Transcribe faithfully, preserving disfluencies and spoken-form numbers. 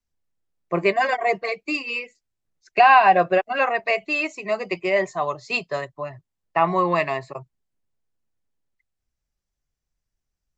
Porque no lo repetís, claro, pero no lo repetís, sino que te queda el saborcito después. Está muy bueno eso.